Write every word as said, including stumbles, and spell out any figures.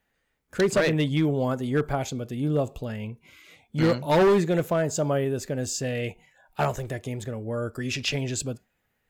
Create something right. that you want, that you're passionate about, that you love playing. You're mm-hmm. always going to find somebody that's going to say, I don't think that game's going to work, or you should change this. But